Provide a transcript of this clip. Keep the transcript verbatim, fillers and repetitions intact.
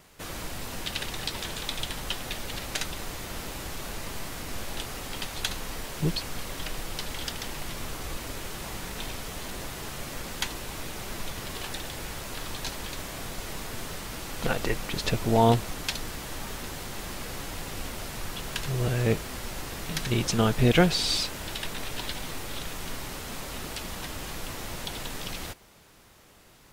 Oops. No, I did. Just took a while. Although it needs an I P address.